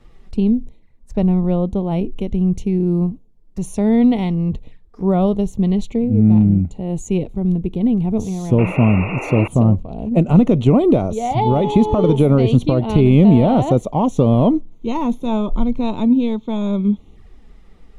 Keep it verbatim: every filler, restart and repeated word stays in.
team. It's been a real delight getting to discern and grow this ministry. We've mm. gotten to see it from the beginning, haven't we? So fun. It's so it's fun. so fun. And Annika joined us, yes. right? She's part of the Generation Thank Spark you, team. Annika. Yes, that's awesome. Yeah, so Annika, I'm here from